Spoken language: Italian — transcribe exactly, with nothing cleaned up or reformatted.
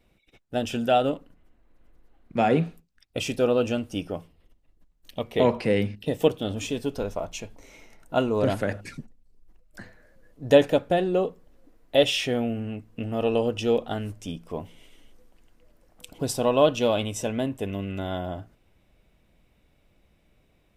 Lancio il dado. Vai. È uscito orologio antico. Ok. Ok, Che fortuna, sono uscite tutte le facce. Allora, perfetto. dal cappello esce un, un orologio antico. Questo orologio inizialmente non, eh,